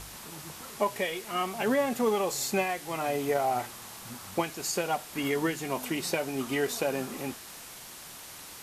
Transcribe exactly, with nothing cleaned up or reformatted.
Okay, um, I ran into a little snag when I uh, went to set up the original three seventy gear set in, in